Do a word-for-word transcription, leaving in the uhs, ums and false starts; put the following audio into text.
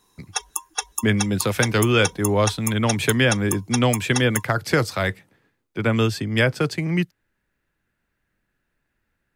Men, men så fandt jeg ud af, at det er jo også en enormt charmerende, et enormt charmerende karaktertræk. Det der med at sige, ja, så tænker mit